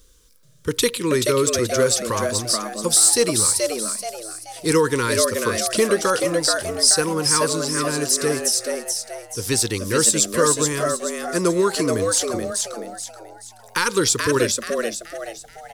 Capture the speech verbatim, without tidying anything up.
particularly those to address problems of city life. It organized the first kindergartens and settlement houses in the United States, the visiting nurses program, and the working men's school. Adler supported